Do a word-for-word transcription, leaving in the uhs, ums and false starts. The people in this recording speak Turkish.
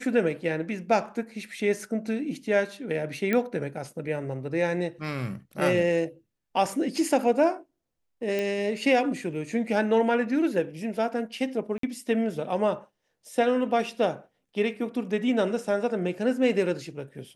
şu demek, yani, biz baktık, hiçbir şeye sıkıntı, ihtiyaç veya bir şey yok demek aslında bir anlamda da. Yani, Hımm, anladım. eee, aslında iki safhada, eee, şey yapmış oluyor. Çünkü, hani, normalde diyoruz ya, bizim zaten chat raporu gibi sistemimiz var ama sen onu başta gerek yoktur dediğin anda sen zaten mekanizmayı devre dışı bırakıyorsun.